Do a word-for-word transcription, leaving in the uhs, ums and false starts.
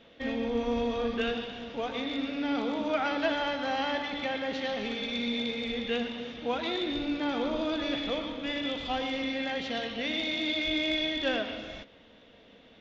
وإنه على ذلك لشهيد وإنه لحب الخير لشديد